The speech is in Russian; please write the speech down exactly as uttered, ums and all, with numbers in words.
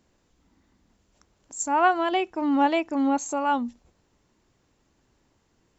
салам алейкум малейкум ассалам